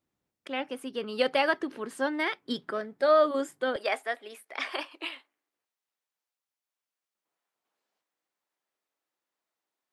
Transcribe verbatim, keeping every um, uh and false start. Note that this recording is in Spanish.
Claro que sí, Jenny. Yo te hago tu persona y con todo gusto ya estás lista.